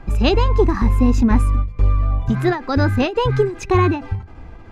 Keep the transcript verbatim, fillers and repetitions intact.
静電気が発生します。実はこの静電気の力で